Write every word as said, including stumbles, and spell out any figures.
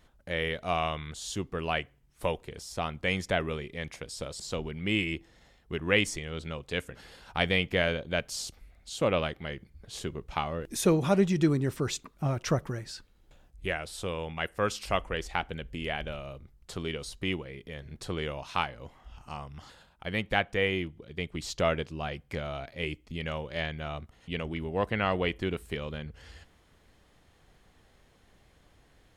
a um, super like focus on things that really interest us. So with me, with racing, it was no different. I think uh, that's sort of like my superpower. So how did you do in your first uh, truck race? Yeah, so my first truck race happened to be at uh, Toledo Speedway in Toledo, Ohio. Um, I think that day, I think we started like uh, eighth, you know, and, um, you know, we were working our way through the field, and